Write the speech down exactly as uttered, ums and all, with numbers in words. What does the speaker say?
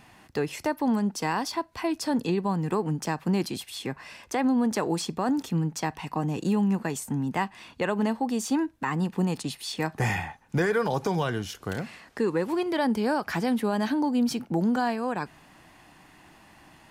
또 휴대폰 문자 샵 팔공공일 번으로 문자 보내주십시오. 짧은 문자 오십 원, 긴 문자 백 원의 이용료가 있습니다. 여러분의 호기심 많이 보내주십시오. 네. 내일은 어떤 거 알려주실 거예요? 그 외국인들한테요. 가장 좋아하는 한국 음식 뭔가요? 라고